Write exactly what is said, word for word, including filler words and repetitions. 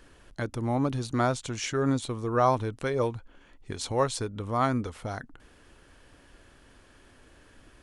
At the moment his master's sureness of the route had failed, his horse had divined the fact.